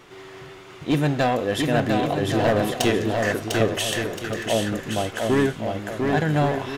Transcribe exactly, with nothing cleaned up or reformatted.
Even though there's even gonna be there's a lot of good cooks on my crew, I don't know